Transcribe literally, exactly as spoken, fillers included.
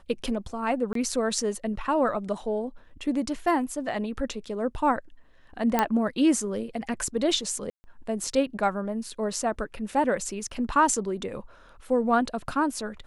It can apply the resources and power of the whole to the defense of any particular part, and that more easily and expeditiously than state governments or separate confederacies can possibly do, for want of concert